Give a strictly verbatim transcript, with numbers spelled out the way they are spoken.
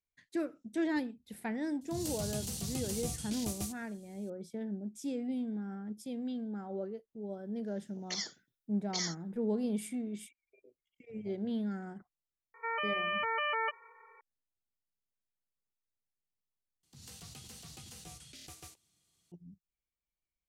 就就像反正中国的不是有些传统文化里面有一些什么借运吗？借命吗？我我那个什么，你知道吗？就我给你续续续命啊，对。